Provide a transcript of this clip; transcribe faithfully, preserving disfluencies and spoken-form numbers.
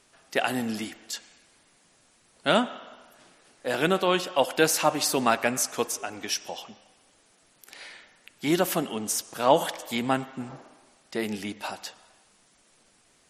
der einen liebt. Ja? Erinnert euch, auch das habe ich so mal ganz kurz angesprochen. Jeder von uns braucht jemanden, der ihn lieb hat.